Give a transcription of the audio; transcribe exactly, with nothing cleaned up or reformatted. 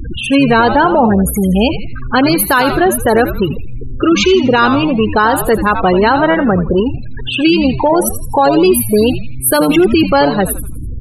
શ્રી રાધા મોહનસિંહે અને સાયપ્રસ તરફથી કૃષિ ગ્રામીણ વિકાસ તથા પર્યાવરણ મંત્રી શ્રી નિકોસ કોયલિસને સમજૂતી પર